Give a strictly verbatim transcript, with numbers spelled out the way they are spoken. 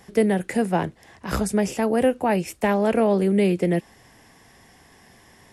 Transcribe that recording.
Dyna'r cyfan, achos mae llawer o'r gwaith dal ar ôl i'w wneud yn yr